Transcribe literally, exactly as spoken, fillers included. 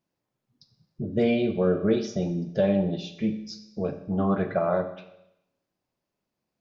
They were racing down the street with no regard.